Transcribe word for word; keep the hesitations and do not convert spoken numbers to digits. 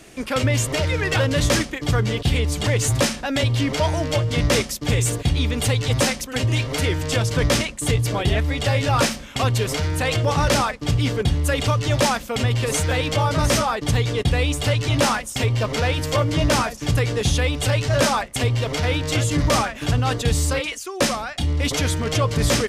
think I missed it? Then I strip it from your kid's wrist and make you bottle what your dick's pissed. Even take your text predictive just for kicks. It's my everyday life. I just take what I like. Even tape up your wife and make her stay by my side. Take your days, take your nights, take the blades from your knives. Take the shade, take the light, take the pages you write, and I just say it's alright. It's just my job description.